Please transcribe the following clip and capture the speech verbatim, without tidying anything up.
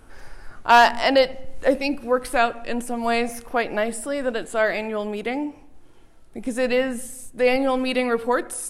Uh, and it, I think, works out in some ways quite nicely that it's our annual meeting, because it is the annual meeting reports